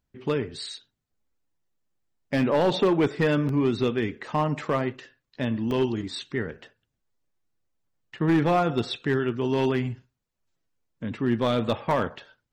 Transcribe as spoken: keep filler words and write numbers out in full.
place. And also with him who is of a contrite and lowly spirit, to revive the spirit of the lowly, and to revive the heart